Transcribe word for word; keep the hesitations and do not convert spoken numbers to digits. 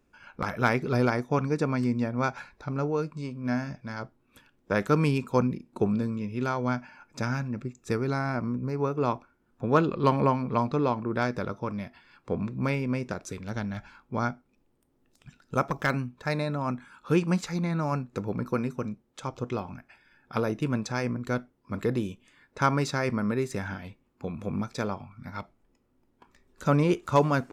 หลายหลายหลายหลายคนก็จะมายืนยันว่าทำแล้วเวิร์กจริงนะนะครับแต่ก็มีคนกลุ่มนึงอย่างที่เล่าว่าอาจารย์อย่าไปเสียเวลาไม่เวิร์กหรอกผมว่าลองลองลองทดลองดูได้แต่ละคนเนี่ยผมไม่ไม่ตัดสินแล้วกันนะว่ารับประกันใช่แน่นอนเฮ้ยไม่ใช่แน่นอนแต่ผมเป็นคนที่คนชอบทดลองอะอะไรที่มันใช่มันก็มันก็ดีถ้าไม่ใช่มันไม่ได้เสียหายผมผมมักจะลองนะครับคราวนี้เขามา